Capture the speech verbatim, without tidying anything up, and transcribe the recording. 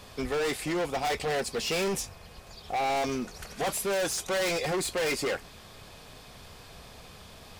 and very few of the high clearance machines. Um, what's the spraying? Who sprays here?